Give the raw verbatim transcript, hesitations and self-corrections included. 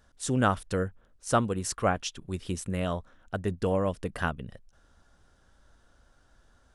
Soon after, somebody scratched with his nail at the door of the cabinet.